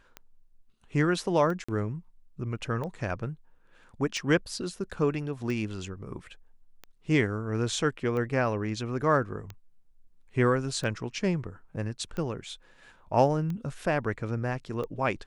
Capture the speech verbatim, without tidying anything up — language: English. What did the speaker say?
Here is the large room, the maternal cabin, which rips as the coating of leaves is removed. Here are the circular galleries of the guardroom. Here are the central chamber and its pillars, all in a fabric of immaculate white,